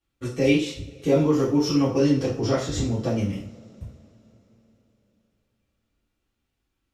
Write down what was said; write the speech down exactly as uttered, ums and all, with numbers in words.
Adverteix que ambos recursos no poden interposar-se simultàniament.